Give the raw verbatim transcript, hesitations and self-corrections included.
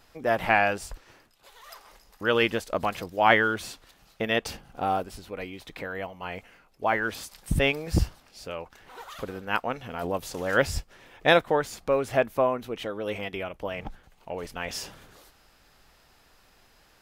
that has really just a bunch of wires in it. Uh, this is what I use to carry all my wires things. So put it in that one, and I love Solaris. And of course, Bose headphones, which are really handy on a plane. Always nice.